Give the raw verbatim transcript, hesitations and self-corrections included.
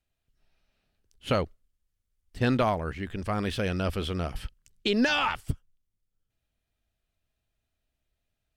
So, ten dollars, you can finally say enough is enough. Enough!